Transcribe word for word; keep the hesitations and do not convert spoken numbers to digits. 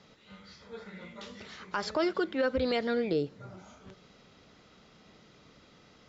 а сколько у тебя примерно людей